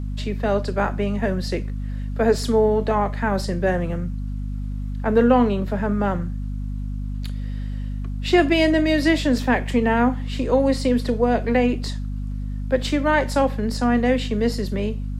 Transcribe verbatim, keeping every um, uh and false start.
she felt about being homesick for her small, dark house in Birmingham, and the longing for her mum. She'll be in the musician's factory now. She always seems to work late, but she writes often, so I know she misses me.